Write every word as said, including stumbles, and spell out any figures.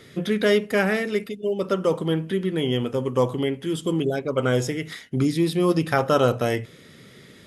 Documentary type का है, लेकिन वो मतलब डॉक्यूमेंट्री भी नहीं है, मतलब डॉक्यूमेंट्री उसको मिला कर बनाया, जैसे कि बीच बीच में वो दिखाता रहता है।